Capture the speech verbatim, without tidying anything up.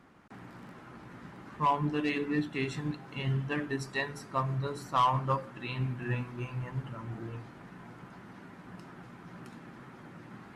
From the railway station in the distance comes the sound of trains ringing and rumbling.